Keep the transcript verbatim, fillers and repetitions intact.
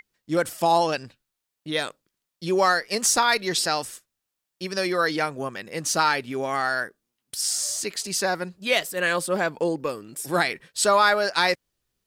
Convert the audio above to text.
You had fallen. Yeah. You are inside yourself, even though you are a young woman. Inside, you are sixty-seven. Yes, and I also have old bones. Right. So I was I